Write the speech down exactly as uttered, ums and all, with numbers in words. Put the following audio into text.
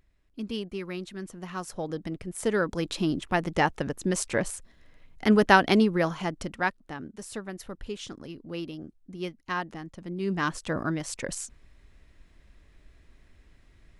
Indeed, the arrangements of the household had been considerably changed by the death of its mistress, and without any real head to direct them, the servants were patiently waiting the advent of a new master or mistress.